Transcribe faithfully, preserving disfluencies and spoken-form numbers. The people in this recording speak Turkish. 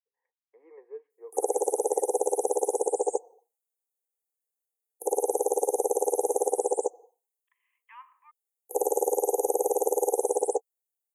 İyi midir? Yok.